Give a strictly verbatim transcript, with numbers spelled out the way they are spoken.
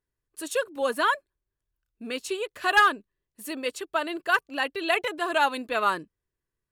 ژٕ چھُکھٕ بوزان؟ مےٚ چھُ یہِ کھران ز مےٚ چھِ پنٕنۍ کتھ لٹہ لٹہ دہراوٕنۍ پیوان۔